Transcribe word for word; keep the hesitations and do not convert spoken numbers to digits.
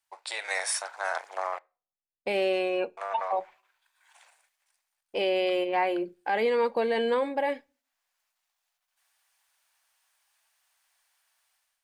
¿Quién es? Ajá, no, Eh, no, no. eh, ay, ahora yo no me acuerdo el nombre.